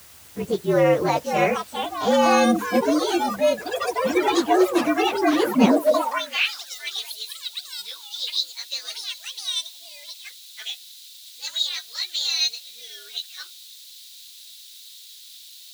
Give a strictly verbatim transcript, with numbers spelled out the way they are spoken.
particular lecture, and the thing is that everybody goes to Durant for his notes. He's right now.